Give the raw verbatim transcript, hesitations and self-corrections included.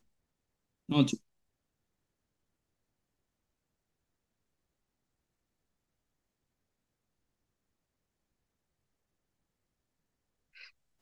Non, tu-